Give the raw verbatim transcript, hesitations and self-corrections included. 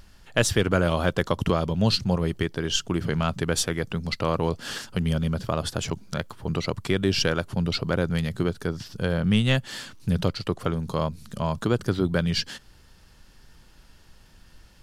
Ez fér bele a Hetek Aktuálba most. Morvai Péter és Kulifai Máté beszélgettünk most arról, hogy mi a német választások legfontosabb kérdése, legfontosabb eredménye, következménye. Tartsatok velünk a, a következőkben is.